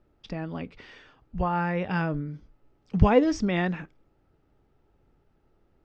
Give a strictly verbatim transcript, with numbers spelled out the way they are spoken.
understand like why um why this man